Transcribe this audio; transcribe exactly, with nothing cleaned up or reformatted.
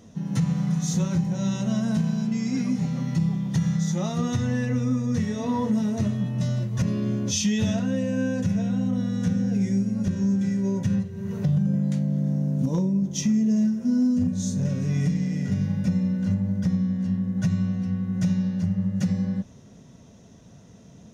魚に触れるようなしなやかな指を持ちなさい。